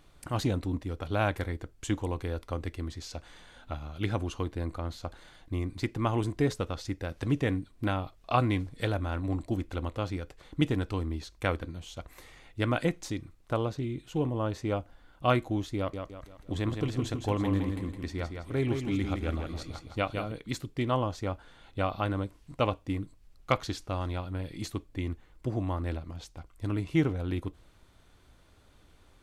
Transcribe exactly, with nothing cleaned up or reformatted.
asiantuntijoita, lääkäreitä, psykologeja, jotka on tekemisissä ää, lihavuushoitajien kanssa, niin sitten mä halusin testata sitä, että miten nämä Annin elämään mun kuvittelemat asiat, miten ne toimisi käytännössä. Ja mä etsin tällaisia suomalaisia aikuisia, ja, ja, ja useimmat oli semmoisia kolme-nelikymppisiä, reilusti lihavia naisia. Ja, ja istuttiin alas ja, ja aina me tavattiin kaksistaan ja me istuttiin puhumaan elämästä. Ja ne oli hirveän liikut.